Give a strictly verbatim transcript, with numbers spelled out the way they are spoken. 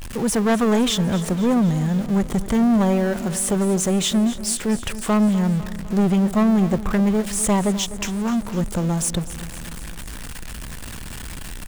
It was a revelation of the real man with the thin layer of civilization stripped from him, leaving only the primitive savage drunk with the lust of